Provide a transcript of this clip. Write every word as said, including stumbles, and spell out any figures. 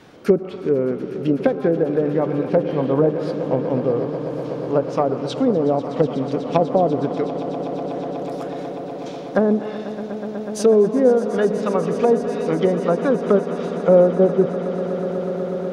could uh, be infected, and then you have an infection on the red on, on the left side of the screen, and you ask the question, how far does it go? And so here, maybe some of you played games like this, but uh, the, the